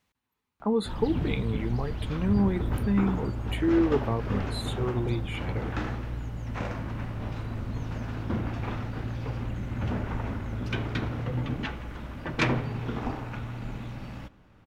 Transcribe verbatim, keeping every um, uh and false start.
I was hoping you might know a thing or two about my surly shadow.